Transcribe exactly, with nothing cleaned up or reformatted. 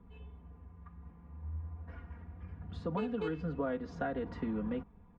So one of the reasons why I decided to make